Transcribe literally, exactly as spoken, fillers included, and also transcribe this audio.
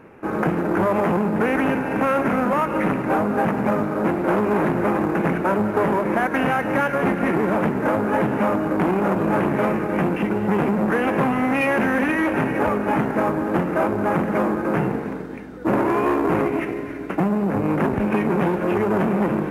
Come on, baby, it's time to rock. Mm-hmm. I'm so happy I got you here. Mm-hmm. Keeps me real from ear to ear. Mm-hmm. This feeling's killing me